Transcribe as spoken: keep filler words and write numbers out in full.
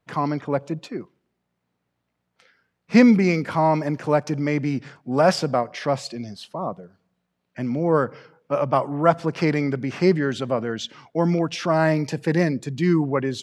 calm and collected too. Him being calm and collected may be less about trust in his Father and more about replicating the behaviors of others, or more trying to fit in, to do what is